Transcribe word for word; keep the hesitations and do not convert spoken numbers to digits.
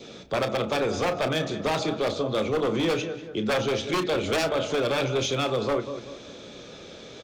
para tratar exatamente da situação das rodovias e das restritas verbas federais destinadas ao